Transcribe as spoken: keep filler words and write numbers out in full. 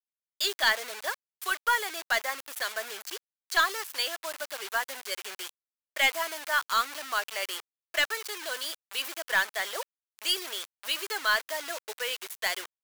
ఈ కారణంగా ఫుట్బాల్ అనే పదానికి సంబంధించి చాలా స్నేహపూర్వక వివాదం జరిగింది. ప్రధానంగా ఆంగ్లం మాట్లాడే ప్రపంచంలోని వివిధ ప్రాంతాల్లో దీనిని వివిధ మార్గాల్లో ఉపయోగిస్తారు.